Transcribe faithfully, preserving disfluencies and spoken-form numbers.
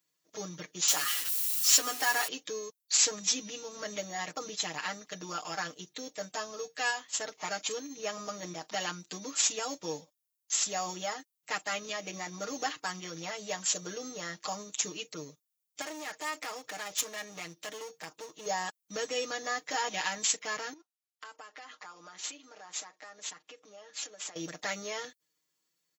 pun berpisah. Sementara itu, Sung Ji bingung mendengar pembicaraan kedua orang itu tentang luka serta racun yang mengendap dalam tubuh Xiao Po. Xiao Ya, katanya dengan merubah panggilnya yang sebelumnya Kong Chu itu. Ternyata kau keracunan dan terluka pun ya, bagaimana keadaan sekarang? Apakah kau masih merasakan sakitnya? Selesai bertanya,